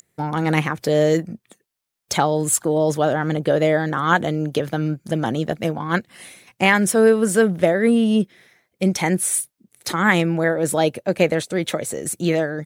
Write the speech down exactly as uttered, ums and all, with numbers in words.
long, and I have to tell schools whether I'm going to go there or not and give them the money that they want. And so it was a very intense time where it was like, okay, there's three choices. Either